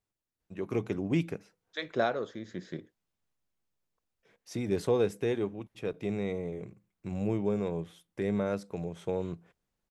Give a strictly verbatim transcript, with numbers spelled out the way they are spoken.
Yo creo que lo ubicas. Sí, claro, sí, sí, sí. Sí, de Soda Stereo, pucha, tiene muy buenos temas como son